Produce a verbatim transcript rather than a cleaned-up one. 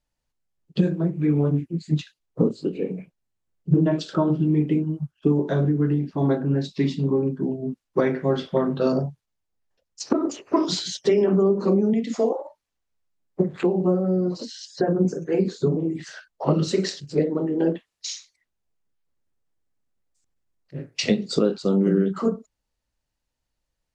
There might be one message. The next council meeting, so everybody from administration going to White Horse for the Sustainable Community Forum, October seventh and eighth, so on the sixth, again, Monday night. Okay, so that's under. We could